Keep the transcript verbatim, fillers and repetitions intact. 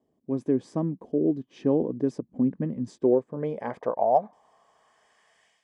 Was there some cold chill of disappointment in store for me after all?